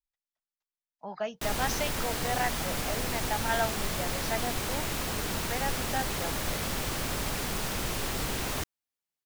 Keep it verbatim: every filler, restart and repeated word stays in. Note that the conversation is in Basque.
Hogeita hamaseiko gerrako ehun eta hamalau mila desagertu lurperatuta dira.